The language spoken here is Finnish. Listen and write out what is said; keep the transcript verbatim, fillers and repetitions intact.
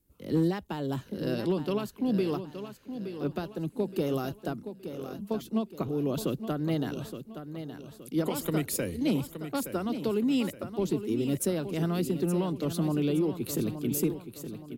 läpällä, Lontoolaisklubilla päättänyt kokeilla, että voiko nokkahuilua soittaa nenällä. Ja Koska vasta, miksei? Niin, vastaanotto oli niin positiivinen, että sen jälkeen hän on esiintynyt Lontoossa monille julkiksellekin sirkiksellekin.